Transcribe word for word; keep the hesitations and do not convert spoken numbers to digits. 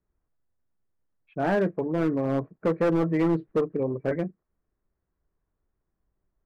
مش عارف والله، ما افكر كده نودي جيم سبورت ولا حاجة.